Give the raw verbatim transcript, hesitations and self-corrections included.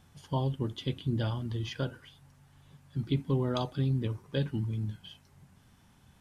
Fault were taking down their shutters, and people were opening their bedroom windows.